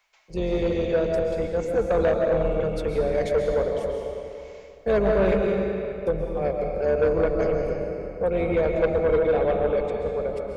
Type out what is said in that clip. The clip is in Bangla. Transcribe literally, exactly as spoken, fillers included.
যে আচ্ছা ঠিক আছে তাহলে আপনি হচ্ছে গিয়ে একসাথে পড়ে এরকম করে রেগুলার টাইম পরে গিয়ে একসাথে পড়ে গেলে আবার হলে একসাথে পড়ে